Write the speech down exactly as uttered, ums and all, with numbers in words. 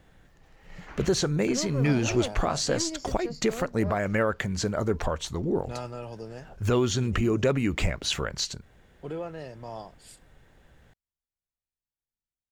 But this amazing news was processed quite differently by Americans in other parts of the world. Those in P O W camps, for instance.